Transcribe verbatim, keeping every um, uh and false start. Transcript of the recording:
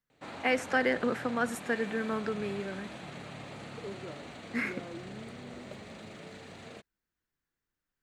É a história, a famosa história do irmão do meio, né? Exato. E aí